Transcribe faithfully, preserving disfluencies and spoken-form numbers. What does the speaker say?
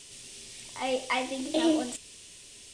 I, I think that one's